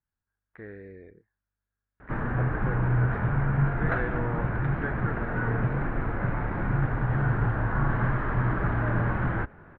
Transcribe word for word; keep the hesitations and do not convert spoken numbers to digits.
que pero